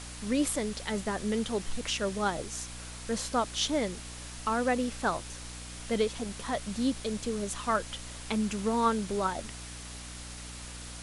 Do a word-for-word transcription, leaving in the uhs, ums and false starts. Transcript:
Recent as that mental picture was, Rostop Chin already felt that it had cut deep into his heart and drawn blood.